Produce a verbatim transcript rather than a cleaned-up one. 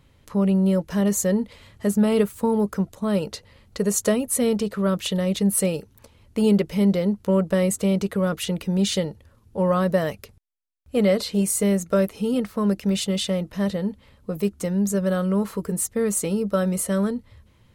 reporting Neil Patterson has made a formal complaint to the state's anti-corruption agency, the Independent Broad-Based Anti-Corruption Commission, or I B A C. In it, he says both he and former Commissioner Shane Patton were victims of an unlawful conspiracy by Miss Allen